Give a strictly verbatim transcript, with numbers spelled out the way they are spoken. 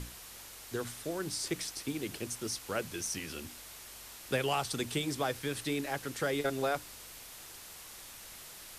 They're four and sixteen against the spread this season. They lost to the Kings by fifteen after Trae Young left.